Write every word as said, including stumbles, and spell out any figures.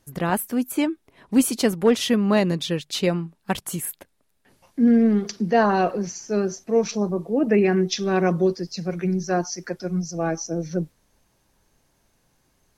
Здравствуйте. Вы сейчас больше менеджер, чем артист. Да, с, с прошлого года я начала работать в организации, которая называется The